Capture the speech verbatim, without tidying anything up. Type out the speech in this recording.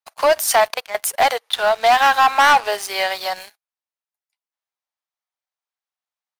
kurzzeitig als Editor mehrerer Marvel-Serien.